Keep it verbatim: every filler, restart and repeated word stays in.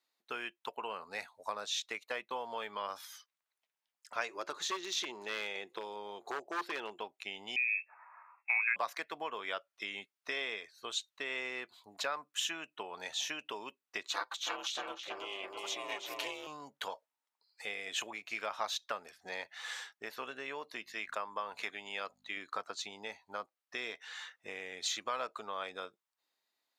というところをね、お話ししていきたいと思います。はい、私自身ね、えっと、高校生の時にバスケットボールをやっていて、そしてジャンプシュートをね、シュートを打って着地をした時に腰にね、スキーンと、えー、衝撃が走ったんですね。で、それで腰椎椎間板ヘルニアっていう形に、ね、なって、えー、しばらくの間